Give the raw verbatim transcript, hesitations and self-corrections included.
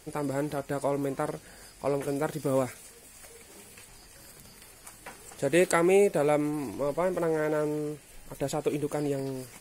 tambahan ada komentar kolom komentar di bawah. Jadi kami dalam apa penanganan ada satu indukan yang